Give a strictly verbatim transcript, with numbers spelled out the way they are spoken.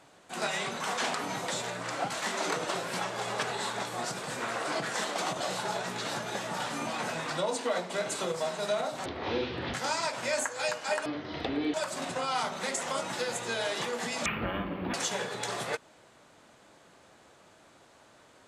No strike threats for Matador. Prague, yes, I, I know what's in Prague. Next month is the European Championship.